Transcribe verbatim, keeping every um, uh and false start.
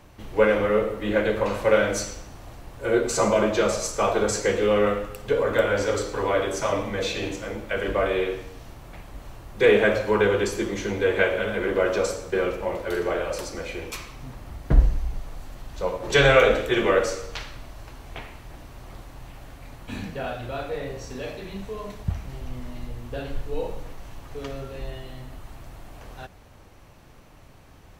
Whenever we had a conference, uh, somebody just started a scheduler, the organizers provided some machines, and everybody, they had whatever distribution they had, and everybody just built on everybody else's machine. So generally it, it works. Ja, die Waage Selective Info, dann Info für den